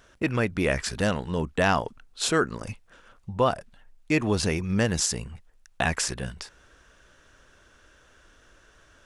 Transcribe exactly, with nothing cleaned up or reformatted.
It might be accidental, no doubt, certainly, but it was a menacing accident.